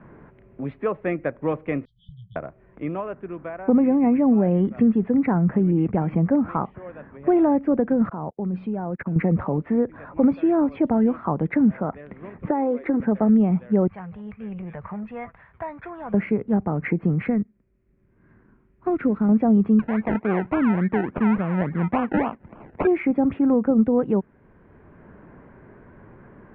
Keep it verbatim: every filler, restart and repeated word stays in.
我们仍然认为经济增长可以表现更好。为了做得更好，我们需要重振投资，我们需要确保有好的政策。在政策方面有降低利率的空间，但重要的是要保持谨慎。澳储行将于今天公布半年度金融稳定报告，届时将披露更多有